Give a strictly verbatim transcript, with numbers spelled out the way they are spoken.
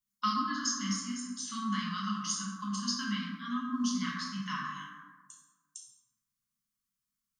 Algunes espècies són d'aigua dolça, com s'està veient en alguns llacs d'Itàlia.